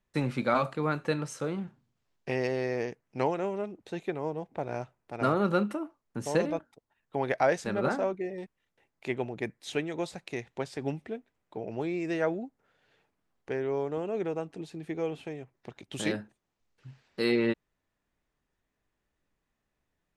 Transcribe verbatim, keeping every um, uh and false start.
significados que puedan tener los sueños? Eh, no, no, no, sabes que no, no, para nada, para No, nada. no tanto. ¿En No, no serio? tanto. Como que a veces ¿De me ha verdad? pasado que, que como que sueño cosas que después se cumplen, como muy déjà vu, pero no, no creo tanto en los significados de los sueños. Porque tú sí. Eh, eh,